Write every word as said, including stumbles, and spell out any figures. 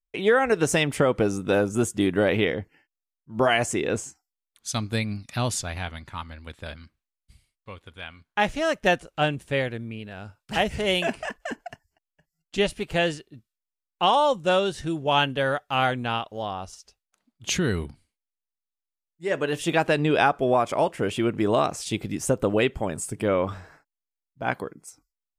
You're under the same trope as, as this dude right here, Brassius. Something else I have in common with them, both of them. I feel like that's unfair to Mina. I think just because all those who wander are not lost. True. Yeah, but if she got that new Apple Watch Ultra, she would be lost. She could set the waypoints to go backwards.